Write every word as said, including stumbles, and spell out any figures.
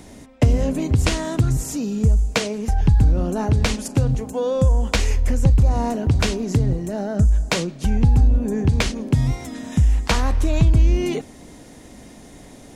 Every time I see your face, girl, I lose control, 'cause I got a crazy love for you. I can't eat